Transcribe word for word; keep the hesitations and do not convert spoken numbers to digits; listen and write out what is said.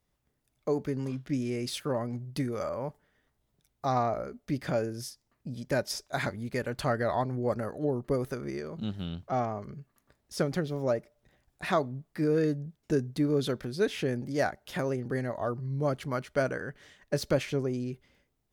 openly be a strong duo, uh, because that's how you get a target on one or, or both of you. Mm-hmm. Um, so in terms of like how good the duos are positioned, yeah, Kelly and Brando are much, much better, especially